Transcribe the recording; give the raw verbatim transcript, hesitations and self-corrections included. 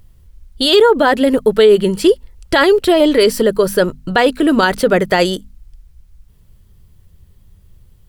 ఏరో బార్లను ఉపయోగించి time trial రేసుల కోసం బైకులు మార్చబడతాయి.